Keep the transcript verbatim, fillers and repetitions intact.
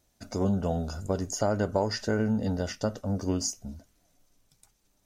Gründung war die Zahl der Baustellen in der Stadt am größten.